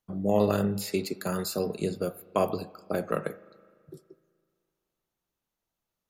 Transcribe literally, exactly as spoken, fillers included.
Moreland City Council is the public library.